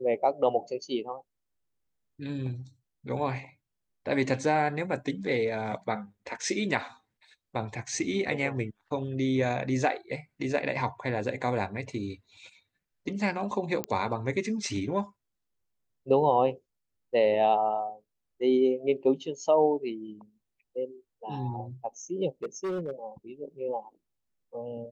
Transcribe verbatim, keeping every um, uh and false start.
về các đầu mục chứng chỉ thôi. Ừ, đúng rồi. Tại vì thật ra nếu mà tính về à, bằng thạc sĩ nhỉ, bằng thạc sĩ anh Đúng em rồi. mình không đi à, đi dạy ấy, đi dạy đại học hay là dạy cao đẳng ấy thì tính ra nó cũng không hiệu quả bằng mấy cái chứng chỉ đúng không? Đúng rồi. Để ờ, đi nghiên cứu chuyên sâu thì nên là Ừ. thạc sĩ hoặc tiến sĩ, nhưng mà ví dụ như là ờ,